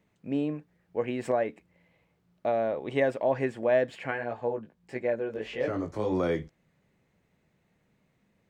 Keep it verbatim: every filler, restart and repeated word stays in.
meme where he's like, uh, he has all his webs trying to hold together the ship. Trying to pull like.